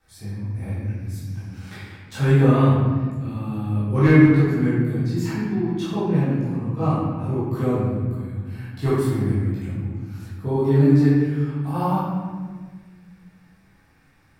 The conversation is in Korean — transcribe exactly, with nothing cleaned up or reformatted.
네, 알겠습니다. 저희가 어, 월요일부터 금요일까지 삼 부 처음에 하는 코너가 바로 그런 거일 거예요. 기억 속의 멜로디라고. 거기에는 이제 아